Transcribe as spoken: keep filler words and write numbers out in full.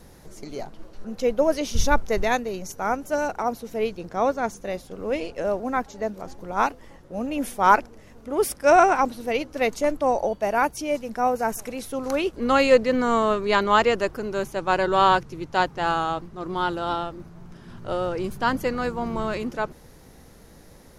consiliar. În cei douăzeci și șapte de ani de instanță am suferit din cauza stresului un accident vascular, un infarct, plus că am suferit recent o operație din cauza scrisului. Noi din ianuarie, de când se va relua activitatea normală a instanței, noi vom intra